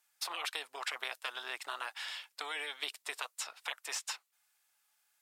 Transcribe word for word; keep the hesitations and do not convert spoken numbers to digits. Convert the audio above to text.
som har skrivbordsarbete eller liknande, då är det viktigt att faktiskt